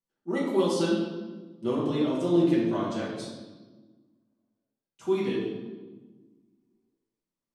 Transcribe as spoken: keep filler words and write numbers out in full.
Rick Wilson, notably of the Lincoln Project, tweeted,